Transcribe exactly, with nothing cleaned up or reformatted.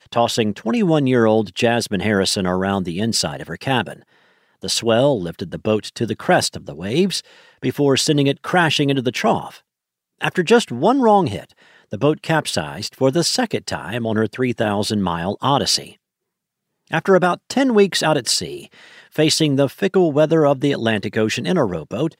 tossing twenty-one-year-old Jasmine Harrison around the inside of her cabin. The swell lifted the boat to the crest of the waves before sending it crashing into the trough. After just one wrong hit, the boat capsized for the second time on her three thousand mile odyssey. After about ten weeks out at sea, facing the fickle weather of the Atlantic Ocean in a rowboat,